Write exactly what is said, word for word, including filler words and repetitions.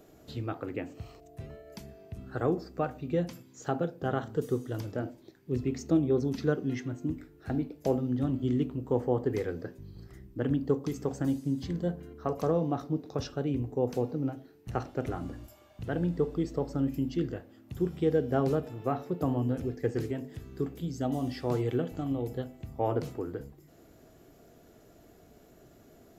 kema qilgan. Rauf Parfiga Sabr daraxti to'plamidan O'zbekiston Yozuvchilar uyushmasining Hamid Olimjon yillik mukofoti berildi. bir ming to'qqiz yuz to'qson ikkinchi yilda Xalqaro Mahmud Qoshqariy mukofoti bilan taqdirlandi. bir ming to'qqiz yuz to'qson uchinchi yilda Turkiyada Davlat vaqfi tomonidan o'tkazilgan Turkiy zamon shoirlar tanlovida g'olib bo'ldi.